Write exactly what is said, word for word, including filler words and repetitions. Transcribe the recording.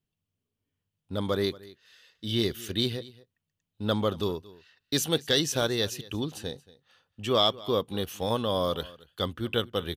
Number ایک، یہ free ہے۔ نمبر دو، اس میں کئی سارے ایسے ٹولز ہیں جو آپ کو اپنے فون اور کمپیوٹر پر